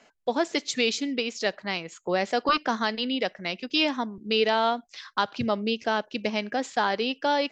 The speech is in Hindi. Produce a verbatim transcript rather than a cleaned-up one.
बहुत सिचुएशन बेस्ड रखना है इसको, ऐसा कोई कहानी नहीं रखना है, क्योंकि ये हम मेरा, आपकी मम्मी का, आपकी बहन का, सारे का एक